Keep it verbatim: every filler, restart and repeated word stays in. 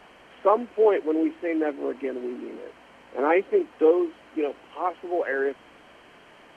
some point when we say never again, we mean it. And I think those, you know, possible areas,